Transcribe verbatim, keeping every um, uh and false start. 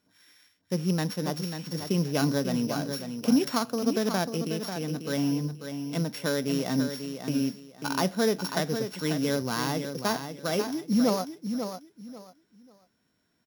So he mentioned that he just seemed younger than he was. Can you talk a little bit about A D H D in the brain, immaturity, and the, I've heard it described as a three-year lag. Is that right? You know, you know, you know.